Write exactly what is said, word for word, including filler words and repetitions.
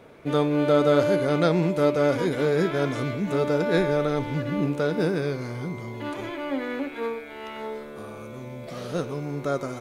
Dum da da ganam da da ganam da da ganam da da da da